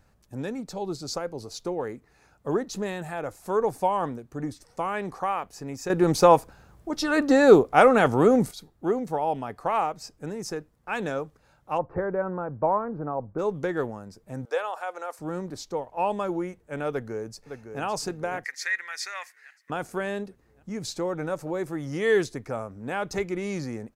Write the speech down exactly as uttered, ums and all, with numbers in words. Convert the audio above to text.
And then he told his disciples a story. A rich man had a fertile farm that produced fine crops, and he said to himself, "What should I do? I don't have room, room for all my crops." And then he said, "I know. I'll tear down my barns and I'll build bigger ones, and then I'll have enough room to store all my wheat and other goods. And I'll sit back and say to myself, 'My friend, you've stored enough away for years to come. Now take it easy and